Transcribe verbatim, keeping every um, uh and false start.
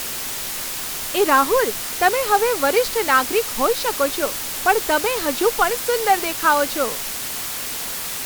એ રાહુલ, તમે હવે વરિષ્ઠ નાગરિક હોઈ શકો છો, પણ તમે હજુ પણ સુંદર દેખાઓ છો.